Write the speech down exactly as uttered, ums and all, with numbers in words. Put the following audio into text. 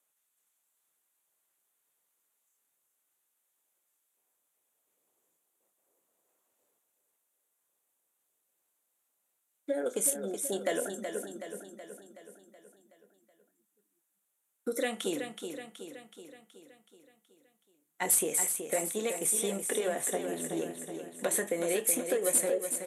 Claro que sí, cítalo, cítalo, cítalo, cítalo, cítalo, cítalo. Tú tranquilo, tranquilo, tranquilo, tranquilo, tranquilo. Así es, así es, tranquila que siempre va a salir bien. Vas a tener éxito y vas a